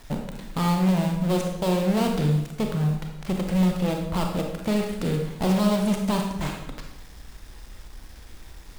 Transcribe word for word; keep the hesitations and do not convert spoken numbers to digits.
Our mayor was already signalled to the Committee of Public Safety as one of the suspects.